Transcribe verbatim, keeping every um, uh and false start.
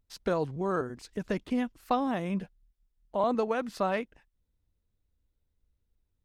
spelled words. If they can't find on the website